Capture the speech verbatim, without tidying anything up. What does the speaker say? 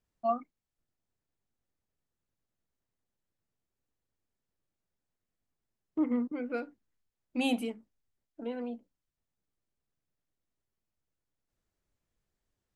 اه. بالظبط. ميديا. خلينا ميديا.